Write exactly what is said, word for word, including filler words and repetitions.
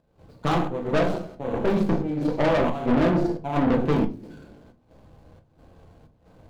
Can't request for face-to-face oral arguments on the case.